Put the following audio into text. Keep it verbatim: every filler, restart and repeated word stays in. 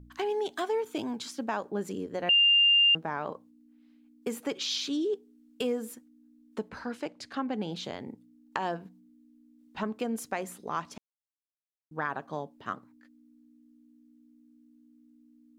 I mean, the other thing just about Lizzie that I about is that she is the perfect combination of pumpkin spice latte, radical punk.